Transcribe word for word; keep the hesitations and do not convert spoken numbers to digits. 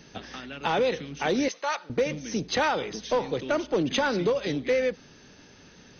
A ver, ahí está Betsy Chávez. Ojo, están ponchando en T V